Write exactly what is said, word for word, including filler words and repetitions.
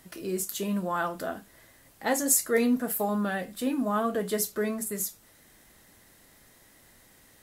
is Gene Wilder. As a screen performer, Gene Wilder just brings this